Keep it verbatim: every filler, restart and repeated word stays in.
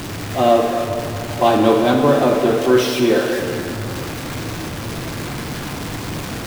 of, by November of their first year.